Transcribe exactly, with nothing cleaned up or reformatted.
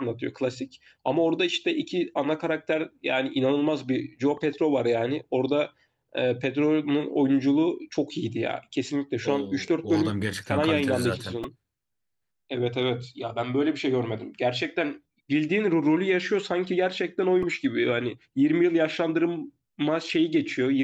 anlatıyor klasik. Ama orada işte iki ana karakter, yani inanılmaz bir Joe Petro var yani. Orada e, Petro'nun oyunculuğu çok iyiydi ya. Kesinlikle şu an üç dört bölüm falan yayınlandı sezonun. Evet evet. Ya ben böyle bir şey görmedim. Gerçekten bildiğin rolü yaşıyor, sanki gerçekten oymuş gibi. Yani yirmi yıl yaşlandırma şeyi geçiyor.